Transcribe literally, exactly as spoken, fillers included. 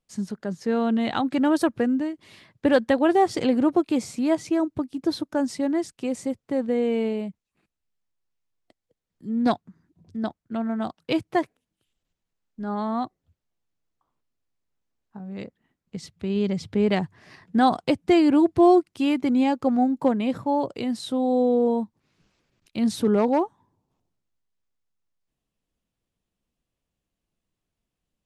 hacen sus canciones, aunque no me sorprende. Pero ¿te acuerdas el grupo que sí hacía un poquito sus canciones, que es este de... No, no, no, no, no. Esta, no. A ver, espera, espera. No, este grupo que tenía como un conejo en su en su logo.